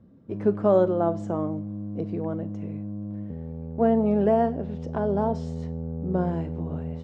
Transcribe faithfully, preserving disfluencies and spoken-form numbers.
You could call it a love song if you wanted to. When you left, I lost my voice.